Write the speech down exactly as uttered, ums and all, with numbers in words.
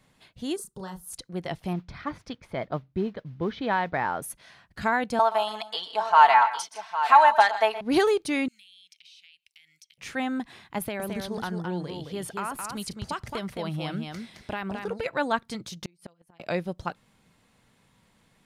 He's blessed with a fantastic set of big, bushy eyebrows. Cara Delevingne, eat your heart out. However, they really do need a shape and trim as they are a little, a little unruly. unruly. He has, he has asked, asked me to me pluck, pluck them for him, him, but I'm but a little I'm bit reluctant to do so as I overpluck